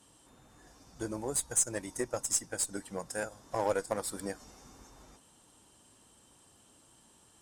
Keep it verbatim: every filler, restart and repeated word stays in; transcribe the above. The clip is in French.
De nombreuses personnalités participent à ce documentaire en relatant leurs souvenirs.